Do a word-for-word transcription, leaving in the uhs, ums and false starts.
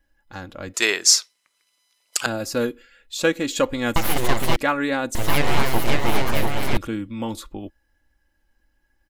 and ideas. Uh, so showcase shopping ads, gallery ads include multiple